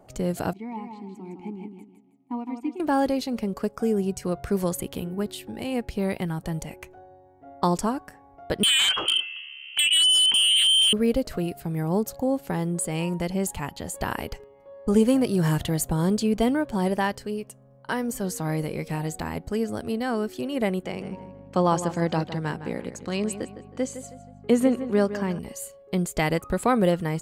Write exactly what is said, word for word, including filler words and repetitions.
of your actions or opinions. However, seeking validation can quickly lead to approval seeking, which may appear inauthentic. I'll talk, but you read a tweet from your old school friend saying that his cat just died. Believing that you have to respond, you then reply to that tweet, "I'm so sorry that your cat has died. Please let me know if you need anything." Philosopher Doctor Matt Beard explains that this isn't real kindness. Instead, it's performative niceness.